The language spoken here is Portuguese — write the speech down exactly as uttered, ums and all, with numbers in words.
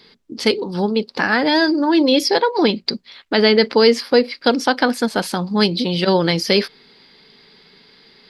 Sei, vomitar era- no início era muito, mas aí depois foi ficando só aquela sensação ruim de enjoo, né? Isso aí